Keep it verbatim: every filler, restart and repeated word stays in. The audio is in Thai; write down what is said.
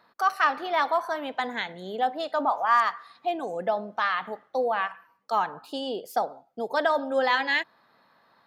ก็คราวที่แล้วก็เคยมีปัญหานี้แล้วพี่ก็บอกว่าให้หนูดมปลาทุกตัวก่อนที่ส่งหนูก็ดมดูแล้วนะ